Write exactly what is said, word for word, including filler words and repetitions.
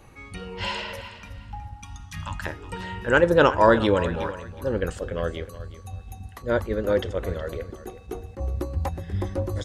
Okay. I'm not even gonna argue anymore. I'm not even gonna fucking argue. Not even going to fucking argue.